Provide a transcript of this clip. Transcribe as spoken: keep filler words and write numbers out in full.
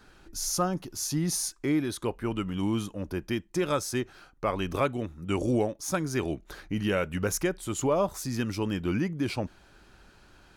cinq six et les Scorpions de Mulhouse ont été terrassés par les Dragons de Rouen cinq zéro. Il y a du basket ce soir, sixième journée de Ligue des Champions.